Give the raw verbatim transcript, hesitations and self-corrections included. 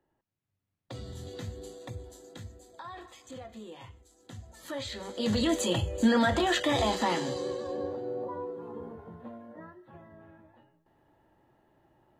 Арт-терапия. Фэшн и бьюти на Матрешка эф эм.